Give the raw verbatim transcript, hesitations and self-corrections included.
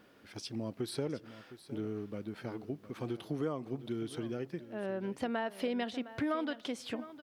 facilement un peu seul, de, bah, de faire groupe, enfin de trouver un groupe de solidarité. Euh, ça m'a fait émerger plein d'autres questions.